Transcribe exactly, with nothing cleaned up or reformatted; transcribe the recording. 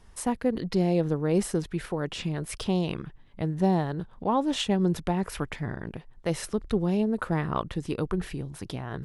Second day of the races before a chance came, and then, while the showmen's backs were turned, they slipped away in the crowd to the open fields again.